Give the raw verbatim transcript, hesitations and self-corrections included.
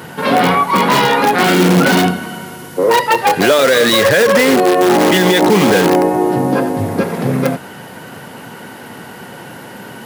Laurel i Hardy w filmie Kundel.